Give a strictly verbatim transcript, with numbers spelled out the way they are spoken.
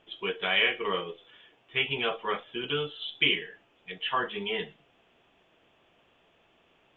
with Diagoras taking up Ratsuda's spear and charging in.